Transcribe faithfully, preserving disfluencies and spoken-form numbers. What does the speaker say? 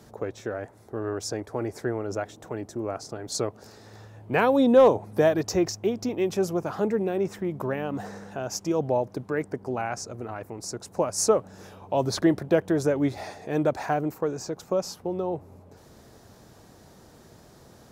quite sure. I remember saying twenty-three when it was actually twenty-two last time. So now we know that it takes eighteen inches with one hundred ninety-three gram uh, steel bulb to break the glass of an iPhone six Plus. So all the screen protectors that we end up having for the six Plus will know